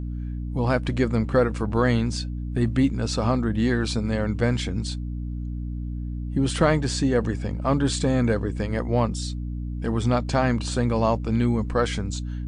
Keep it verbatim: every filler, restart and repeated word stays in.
We'll have to give them credit for brains. They've beaten us a hundred years in their inventions." He was trying to see everything, understand everything, at once. There was not time to single out the new impressions